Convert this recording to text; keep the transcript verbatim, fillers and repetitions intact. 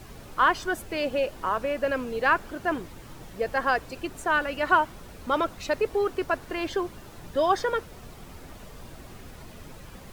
आश्वस्तेः आवेदनं निराकृतं यतः चिकित्सालयः मम क्षतिपूर्तिपत्रेषु दोषम